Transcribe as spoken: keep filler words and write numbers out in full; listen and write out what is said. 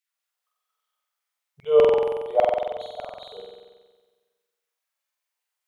No, the optimist answered.